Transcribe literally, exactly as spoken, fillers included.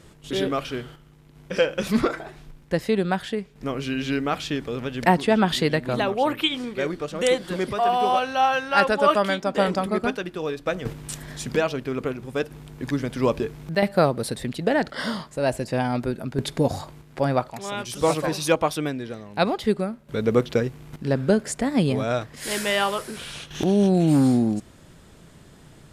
J'ai marché. T'as fait le marché? Non, j'ai, j'ai marché. Parce qu'en fait, j'ai ah, beaucoup, tu as marché, d'accord. La walking. Bah oui, parce que tous mes potes habitent au Roi. Oh là là. Attends, attends, en même temps, pas en même temps. Tous mes potes habitent au Roi d'Espagne. Super, j'habite à la plage du Prophète. Du coup, je viens toujours à pied. D'accord, bah ça te fait une petite balade. Oh, ça va, ça te fait un peu, un peu de sport. Pour aller voir quand ouais, du sport, j'en fais six heures par semaine déjà. Non. Ah bon, tu fais quoi? Bah, de la boxe taille. De la boxe taille? Ouais. Mais merde. Ouh.